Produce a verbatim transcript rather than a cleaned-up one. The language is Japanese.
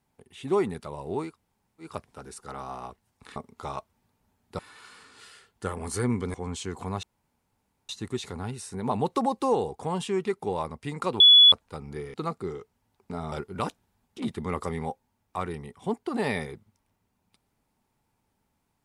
ひどいネタは多かったですから、なんかだだからもう全部ね今週こなしていくしかないですね。まあもともと今週結構あのピンカードあったんで、なんとなくなラッキーって村上もある意味ほんとね